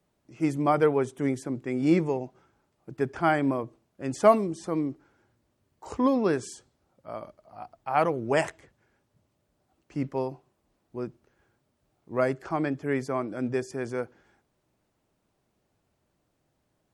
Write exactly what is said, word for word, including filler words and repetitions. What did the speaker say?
his mother was doing something evil at the time of, and some some clueless, uh, out of whack people would write commentaries on, on this as a